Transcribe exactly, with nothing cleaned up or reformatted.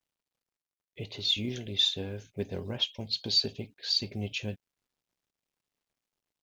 It is usually served with a restaurant-specific signature